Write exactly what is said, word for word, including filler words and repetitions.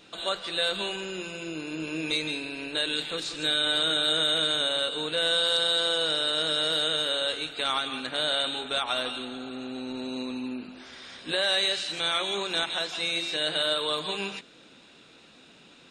قتلهم من الحسنى أولئك عنها مبعدون لا يسمعون حسيسها وهم